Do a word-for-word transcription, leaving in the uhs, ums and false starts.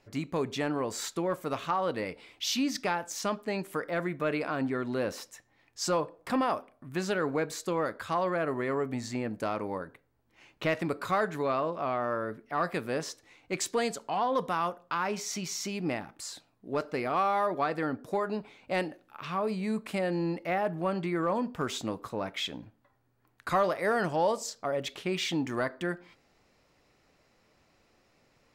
Depot General's store for the holiday. She's got something for everybody on your list. So come out, visit our web store at colorado railroad museum dot org. Kathy McCardwell, our archivist, explains all about I C C maps, what they are, why they're important, and how you can add one to your own personal collection. Carla Ehrenholz, our education director,